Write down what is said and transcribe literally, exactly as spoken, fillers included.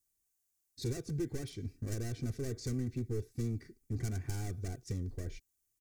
So that's a big question, right, Ash? And I feel like so many people think and kind of have that same question.